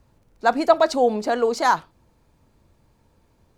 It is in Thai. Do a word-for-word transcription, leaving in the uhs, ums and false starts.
แล้วพี่ต้องประชุมเชิญรู้ใช่